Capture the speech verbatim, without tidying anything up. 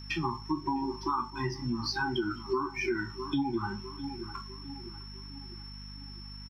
Professional football club based in Sandhurst, Berkshire, England.